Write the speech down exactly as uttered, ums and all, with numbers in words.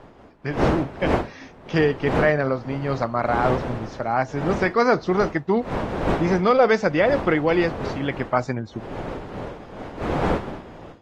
del súper, que, que traen a los niños amarrados con disfraces, no sé, cosas absurdas que tú dices, no la ves a diario, pero igual ya es posible que pase en el súper.